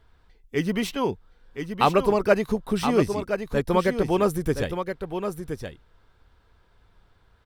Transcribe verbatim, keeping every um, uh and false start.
এই যে বিষ্ণু, আমরা তোমার কাজে খুব খুশি হয়েছি, তাই তোমাকে একটা বোনাস দিতে চাই।